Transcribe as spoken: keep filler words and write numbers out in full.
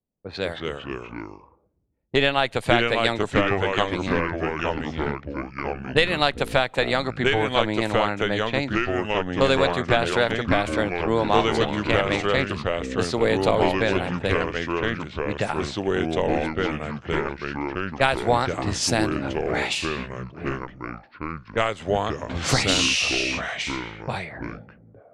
was there. Was there. Was there. He didn't like the fact that younger people were coming in. They didn't like the fact that younger people were coming in and wanted to make changes. So they went through pastor after pastor and threw them out and said, you can't make changes. This is the way it's always been, and I'm thinking, we die. This is the way it's always been, and I'm thinking, God's wanting to send a fresh, God's wanting to send a fresh fire.